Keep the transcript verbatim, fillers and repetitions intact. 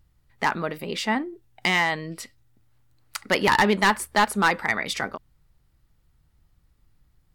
that motivation. And, but yeah, I mean, that's, that's my primary struggle.